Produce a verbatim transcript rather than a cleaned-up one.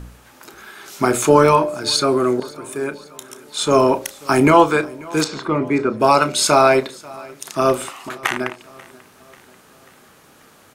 My foil, I'm still going to work with it. So I know that this is going to be the bottom side of my connector.